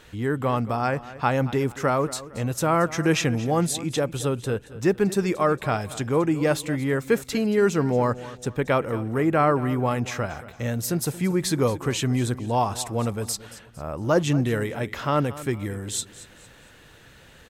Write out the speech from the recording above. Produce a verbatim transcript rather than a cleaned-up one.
Year gone by. Hi, I'm Dave Trout, and it's our tradition once each episode to dip into the archives, to go to yesteryear, fifteen years or more, to pick out a Radar Rewind track. And since a few weeks ago, Christian music lost one of its uh, legendary, iconic figures,